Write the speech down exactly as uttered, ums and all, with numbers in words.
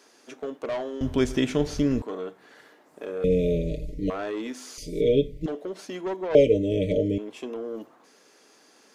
de comprar um PlayStation cinco, né? É, mas eu não consigo agora, né? Realmente não,